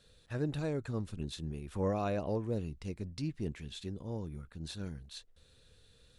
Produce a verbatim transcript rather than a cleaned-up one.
Have entire confidence in me, for I already take a deep interest in all your concerns.